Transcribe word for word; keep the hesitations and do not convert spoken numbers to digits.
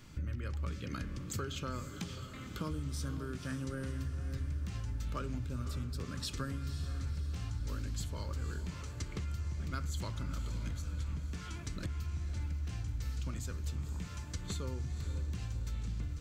Maybe I'll probably get my first tryout probably in December, January. Probably won't play on the team until next spring or next fall, whatever. Like not this fall coming up, but the next, like twenty seventeen fall. So